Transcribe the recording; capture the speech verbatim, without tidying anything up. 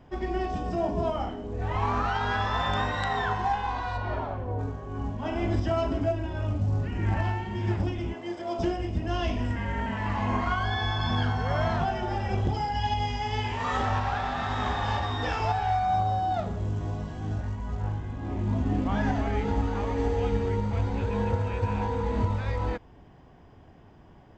Convention so far. My name is Jonathan Van Adams. I'm going to be completing your musical journey tonight. Are you ready to play? Let's do it! By the way, our one requested him to play that.